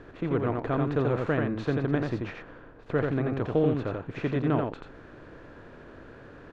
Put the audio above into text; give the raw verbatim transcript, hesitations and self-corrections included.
She would not come till her friend sent a message, threatening to haunt her if she did not.